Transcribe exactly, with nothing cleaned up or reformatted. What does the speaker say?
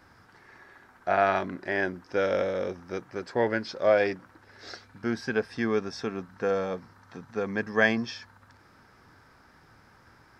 Um, and the the the twelve inch, I boosted a few of the sort of the the, the mid range